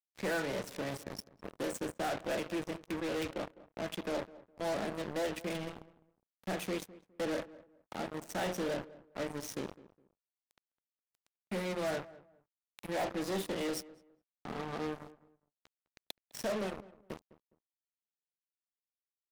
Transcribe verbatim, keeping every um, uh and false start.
pyramids, for instance. This is not right. Do you think you really go, want to go more in the Mediterranean countries that are on the sides of the, of the sea? Hearing what your opposition is, um, someone